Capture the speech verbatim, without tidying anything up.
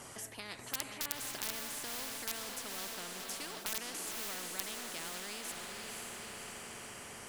Parent Podcast. I am so thrilled to welcome two artists who are running galleries